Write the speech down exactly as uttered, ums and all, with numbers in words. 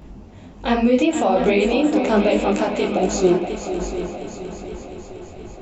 I'm waiting For Braelyn to Come Back from Khatib Bongsu.